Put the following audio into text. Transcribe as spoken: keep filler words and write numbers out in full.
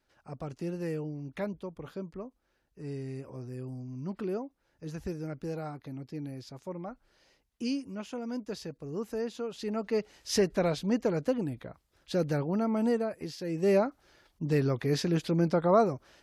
a partir de un canto, por ejemplo, eh, o de un núcleo, es decir, de una piedra que no tiene esa forma, y no solamente se produce eso, sino que se transmite la técnica. O sea, de alguna manera, esa idea de lo que es el instrumento acabado,